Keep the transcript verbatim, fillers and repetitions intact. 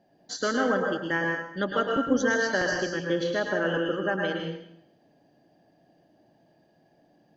persona o entitat no pot proposar-se a si mateixa per a l'atorgament